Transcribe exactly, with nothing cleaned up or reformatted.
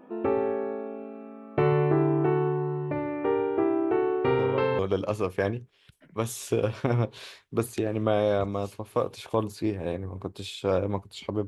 برضه للأسف يعني. بس بس يعني ما ما توفقتش خالص فيها يعني، ما كنتش ما كنتش حابب